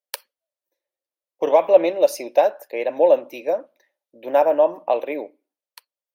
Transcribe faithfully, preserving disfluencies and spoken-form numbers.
Probablement la ciutat, que era molt antiga, donava nom al riu.